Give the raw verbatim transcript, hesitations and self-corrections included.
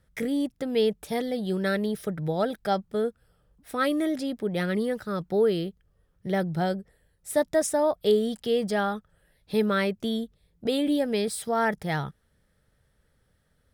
क्रीत में थियल यूनानी फुटबाल कप फाइनल जी पुॼाणीअ खां पोइ लॻभॻ सत सौ एईके जा हिमायती ॿेड़ीअ में सुवार थिया।